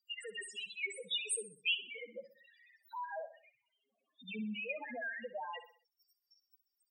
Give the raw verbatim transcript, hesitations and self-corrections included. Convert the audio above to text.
for the few years that Jason dated, uh, you may have learned that